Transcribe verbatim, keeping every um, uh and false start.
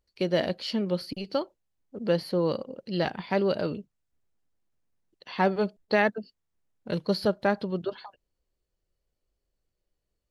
كده اكشن بسيطة، بس هو لا حلوة قوي. حابب تعرف القصة بتاعته بتدور حول